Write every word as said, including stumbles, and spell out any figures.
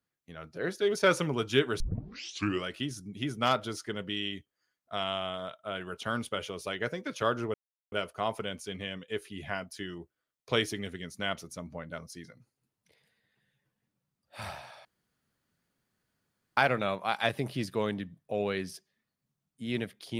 you know, Darius Davis has some legit receivers too. Like he's he's not just going to be uh, a return specialist. Like I think the Chargers would have confidence in him if he had to play significant snaps at some point down the season. I don't know. I, I think he's going to always, even if Keenum